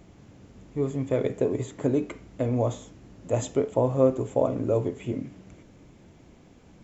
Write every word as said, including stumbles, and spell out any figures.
he was infatuated with his colleague and was desperate for her to fall in love with him